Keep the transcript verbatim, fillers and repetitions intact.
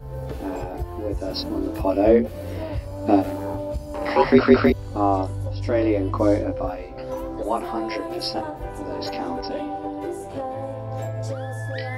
uh, with us on the pod out. Uh, our Australian quota by one hundred percent for those counting.